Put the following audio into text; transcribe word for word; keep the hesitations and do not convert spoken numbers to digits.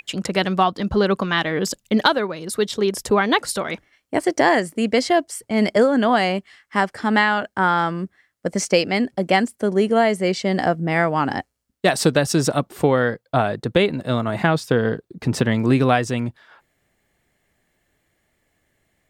to get involved in political matters in other ways, which leads to our next story. Yes, it does. The bishops in Illinois have come out um, with a statement against the legalization of marijuana. Yeah, so this is up for uh, debate in the Illinois House. They're considering legalizing